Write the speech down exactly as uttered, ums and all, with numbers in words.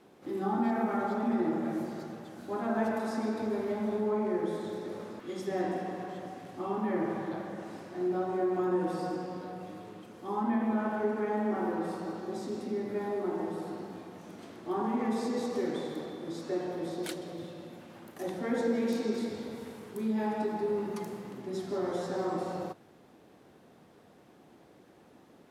In honor of our king, what I'd like to say to the young warriors is that honor and love your mothers. Honor and love your grandmothers. Listen to your grandmothers. Honor your sisters. Respect your sisters. As First Nations, we have to do this for ourselves.